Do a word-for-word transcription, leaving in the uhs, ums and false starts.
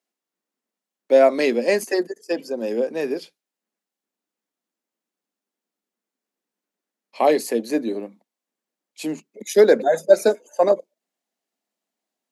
Veya meyve. En sevdiğin sebze, meyve nedir? Hayır, sebze diyorum. Şimdi şöyle, ben istersen sana